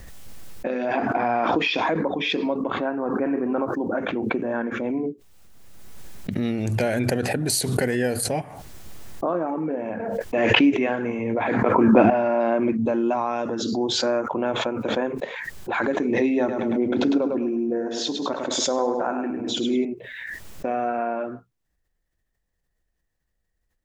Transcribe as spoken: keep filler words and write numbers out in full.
اخش احب اخش المطبخ يعني، واتجنب ان انا اطلب اكل وكده يعني، فاهمني؟ مم، انت انت بتحب السكريات صح؟ اه يا عم، ده اكيد يعني. بحب اكل بقى مدلعه، بسبوسه، كنافه، انت فاهم الحاجات اللي هي بتضرب السكر في السماء وتعلي الانسولين. ف